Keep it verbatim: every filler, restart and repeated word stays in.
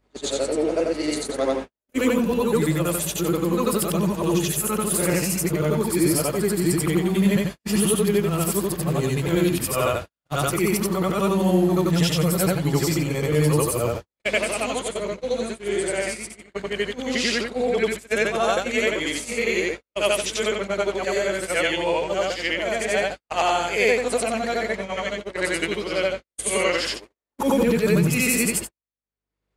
А это